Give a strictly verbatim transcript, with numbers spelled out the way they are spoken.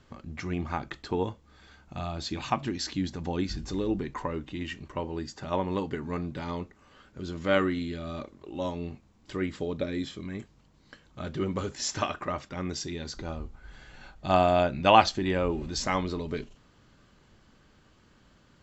DreamHack tour. Uh, so you'll have to excuse the voice. It's a little bit croaky, as you can probably tell. I'm a little bit run down. It was a very uh, long three, four days for me, uh, doing both the StarCraft and the C S G O. Uh, in the last video, the sound was a little bit